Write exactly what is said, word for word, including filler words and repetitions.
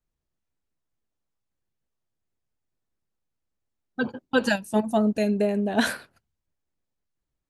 或者或者疯疯癫癫的。